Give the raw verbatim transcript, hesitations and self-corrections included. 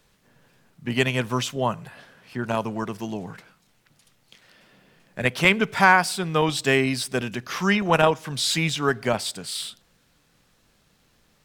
Beginning at verse one, hear now the word of the Lord. And it came to pass in those days that a decree went out from Caesar Augustus